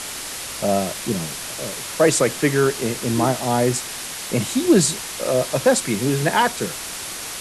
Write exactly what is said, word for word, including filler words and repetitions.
uh, you know, uh, Christ-like figure in, in my eyes. And he was uh, a thespian. He was an actor.